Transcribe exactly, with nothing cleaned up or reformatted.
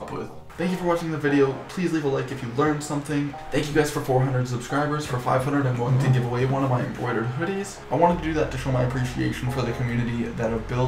Thank you for watching the video. Please leave a like if you learned something. Thank you guys for four hundred subscribers. For five hundred, I'm going to give away one of my embroidered hoodies. I wanted to do that to show my appreciation for the community that I've built.